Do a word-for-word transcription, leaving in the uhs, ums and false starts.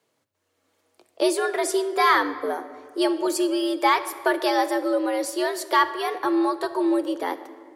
És un recinte ample i amb possibilitats perquè les aglomeracions càpien amb molta comoditat.